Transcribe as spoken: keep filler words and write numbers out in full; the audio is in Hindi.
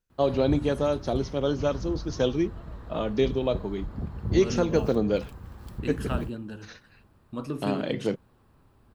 ज्वाइनिंग किया था चालीस पैंतालीस हजार से, उसकी सैलरी डेढ़ दो लाख हो गई एक साल के अंदर अंदर। एक साल के अंदर मतलब फिर हाँ,